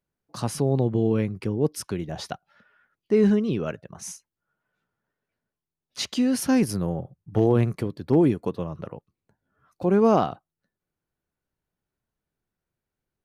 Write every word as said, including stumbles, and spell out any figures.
仮想の望遠鏡を作り出したっていうふうに言われてます。地球サイズの望遠鏡ってどういうことなんだろう。これは